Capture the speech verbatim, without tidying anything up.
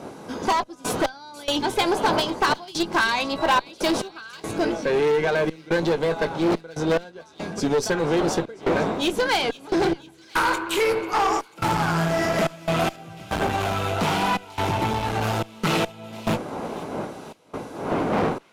qual a posição, hein? Nós temos também tábuas de carne para o seu churrasco. Isso aí, galerinha, um grande evento aqui em Brasilândia. Se você não veio, você perdeu, né? Isso mesmo.